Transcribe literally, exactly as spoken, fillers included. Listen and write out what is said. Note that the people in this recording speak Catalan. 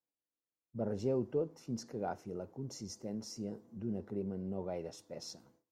Barregeu tot fins que agafi la consistència d'una crema no gaire espessa.